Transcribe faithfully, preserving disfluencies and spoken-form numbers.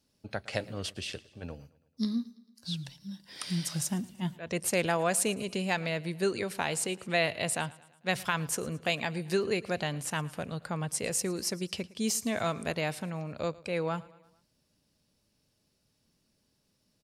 der kan noget specielt med nogen. Mm. Spændende. Interessant, ja. Og det taler jo også ind i det her med, at vi ved jo faktisk ikke, hvad, altså, hvad fremtiden bringer. Vi ved ikke, hvordan samfundet kommer til at se ud, så vi kan gisne om, hvad det er for nogle opgaver,